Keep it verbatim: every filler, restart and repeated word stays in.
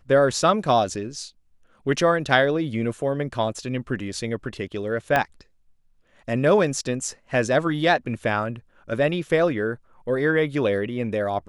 There are some causes which are entirely uniform and constant in producing a particular effect, and no instance has ever yet been found of any failure or irregularity in their operation.